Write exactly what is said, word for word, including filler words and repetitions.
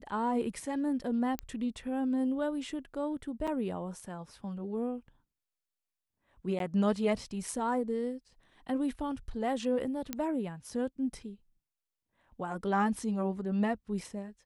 I examined a map to determine where we should go to bury ourselves from the world. We had not yet decided, and we found pleasure in that very uncertainty. While glancing over the map, we said,